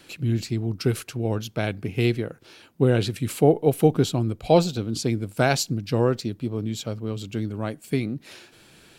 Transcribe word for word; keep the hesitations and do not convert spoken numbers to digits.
community will drift towards bad behaviour. Whereas if you fo- focus on the positive and saying the vast majority of people in New South Wales are doing the right thing,